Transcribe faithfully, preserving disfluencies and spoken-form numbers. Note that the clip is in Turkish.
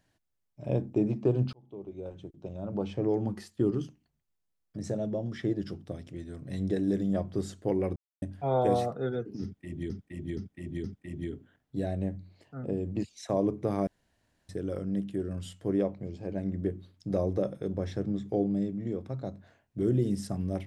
Evet, dediklerin çok doğru gerçekten. Yani başarılı olmak istiyoruz. Mesela ben bu şeyi de çok takip ediyorum. Engellilerin yaptığı sporlarda Aa, gerçekten çok evet. mutlu ediyor, ediyor, ediyor, ediyor. Yani Evet. e, biz sağlıklı hale, mesela örnek veriyorum, spor yapmıyoruz. Herhangi bir dalda e, başarımız olmayabiliyor. Fakat böyle insanlar